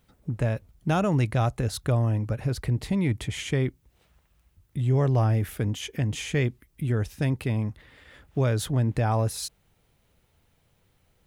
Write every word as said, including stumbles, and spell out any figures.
that not only got this going, but has continued to shape your life and sh- and shape your thinking was when Dallas